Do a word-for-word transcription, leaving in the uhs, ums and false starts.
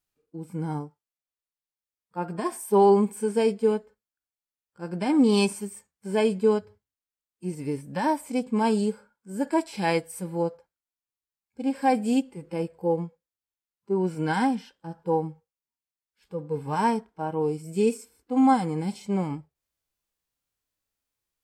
узнал. Когда солнце зайдет, когда месяц взойдет, и звезда средь моих закачается вот. Приходи ты тайком, ты узнаешь о том, что бывает порой здесь в тумане ночном.